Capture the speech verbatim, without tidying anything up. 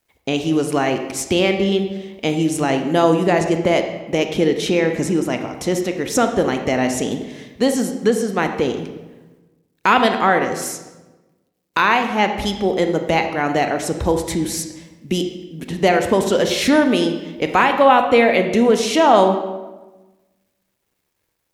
And he was like standing, and he's like, no, you guys get that that kid a chair, because he was like autistic or something like that I seen. This is this is my thing. I'm an artist. I have people in the background that are supposed to be that are supposed to assure me if I go out there and do a show,